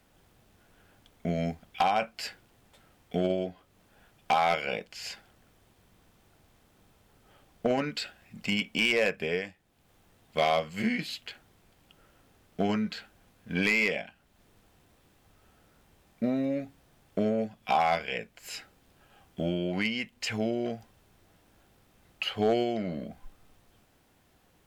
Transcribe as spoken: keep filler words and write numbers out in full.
U'at, O'aretz. Und die Erde war wüst und leer. U'aretz, U'ito, Tohu.